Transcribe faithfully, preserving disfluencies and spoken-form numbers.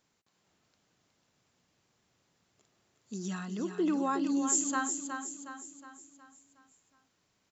я люблю алиса